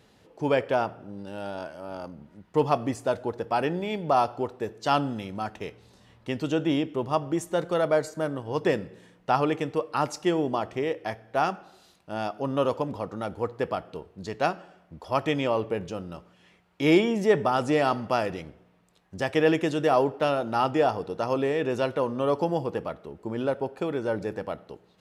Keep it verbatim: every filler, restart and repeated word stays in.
খুব একটা প্রভাব বিস্তার করতে পারেননি বা করতে চাননি মাঠে, কিন্তু যদি প্রভাব বিস্তার করা ব্যাটসম্যান হতেন তাহলে কিন্তু আজকেও মাঠে একটা অন্যরকম ঘটনা ঘটতে পারত, যেটা ঘটেনি অল্পের জন্য। এই যে বাজে আম্পায়ারিং, জাকের আলীকে যদি আউটটা না দেওয়া হতো তাহলে রেজাল্টটা অন্যরকমও হতে পারত, কুমিল্লার পক্ষেও রেজাল্ট যেতে পারত।